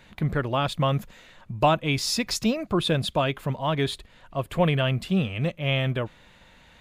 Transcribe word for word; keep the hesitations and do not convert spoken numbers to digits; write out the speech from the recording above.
compared to last month, but a sixteen percent spike from August of twenty nineteen. And uh,